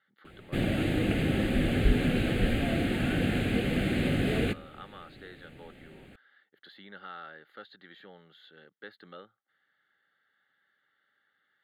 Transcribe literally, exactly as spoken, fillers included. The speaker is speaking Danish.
Amager Stadion, hvor de jo efter sigende har første divisions bedste mad.